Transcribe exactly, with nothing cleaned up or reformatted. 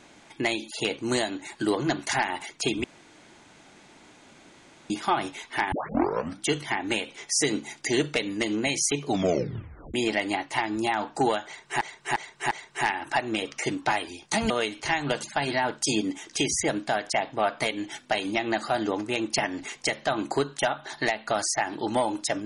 ในเขตเมืองหลวงน้ำท่าที่มีห้อยห้าจุดห้า เมตรซึ่งถือเป็นหนึ่งในสิบอุโมงค์มีระยะทางยาวกว่า ห้าพัน เมตรขึ้นไปทั้งโดยทางรถไฟลาวจีนที่เชื่อมต่อจากบ่อเต็นไปยังนครหลวงเวียงจันทน์จะต้องขุดเจาะและก่อสร้างอุโมงค์จำ